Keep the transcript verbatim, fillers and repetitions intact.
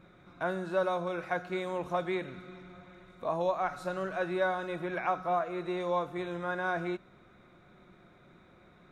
أنزله الحكيم الخبير، فهو أحسن الأديان في العقائد وفي المناهج.